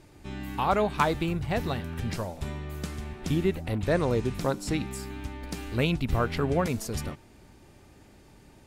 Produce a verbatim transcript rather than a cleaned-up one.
auto high beam headlamp control, heated and ventilated front seats, lane departure warning system,